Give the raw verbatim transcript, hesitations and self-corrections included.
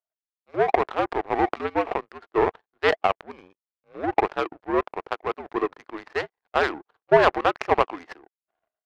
মোৰ কথাৰ প্ৰভাৱক লৈ মই সন্তুষ্ট যে আপুনি মোৰ কথাৰ ওপৰত কথা কোৱাটো উপলব্ধি কৰিছে আৰু মই আপোনাক ক্ষমা কৰিছোঁ।